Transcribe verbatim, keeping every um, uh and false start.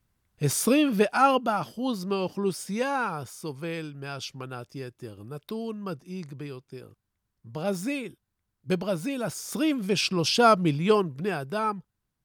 עשרים וארבעה אחוז מהאוכלוסייה סובל מהשמנת יתר, נתון מדאיג ביותר. ברזיל, בברזיל עשרים ושלושה מיליון בני אדם